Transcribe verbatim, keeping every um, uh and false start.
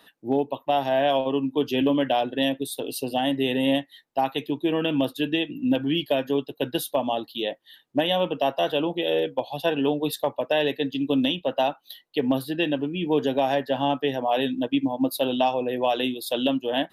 वो पकड़ा है और उनको जेलों में डाल रहे हैं, कुछ सजाएं दे रहे हैं, ताकि क्योंकि उन्होंने मस्जिद नबवी का जो तकद्दुस पामाल किया है। मैं यहाँ पे बताता चलूँ कि बहुत सारे लोगों को इसका पता है, लेकिन जिनको नहीं पता कि मस्जिद नबवी वो जगह है जहाँ पे हमारे नबी मोहम्मद सल्लल्लाहु अलैहि वसल्लम जो हैं